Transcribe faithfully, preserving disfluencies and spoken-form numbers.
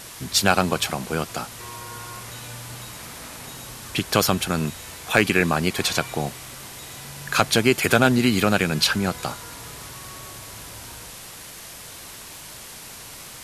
지나간 것처럼 보였다. 빅터 삼촌은 활기를 많이 되찾았고 갑자기 대단한 일이 일어나려는 참이었다.